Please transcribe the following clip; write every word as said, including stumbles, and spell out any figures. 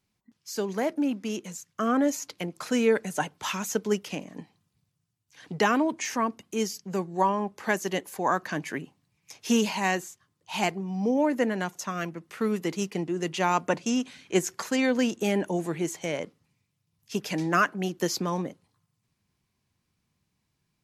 So let me be as honest and clear as I possibly can. Donald Trump is the wrong president for our country. He has had more than enough time to prove that he can do the job, but he is clearly in over his head. He cannot meet this moment.